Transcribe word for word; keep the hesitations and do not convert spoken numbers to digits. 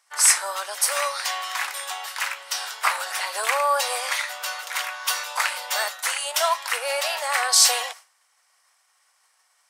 Solo tu, col calore, quel mattino che rinasce.